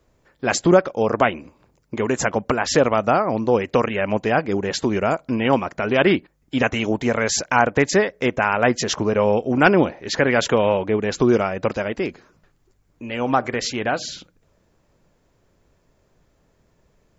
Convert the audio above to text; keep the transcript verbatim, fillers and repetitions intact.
Lasturak orbain. Geuretzako placer bat da, ondo etorria emotea geure estudiora Neomak taldeari. Irati Gutierrez Artetxe eta Alaitz Eskudero Unanue. Eskerrik asko geure estudiora etorteagaitik. Neomak gresieraz,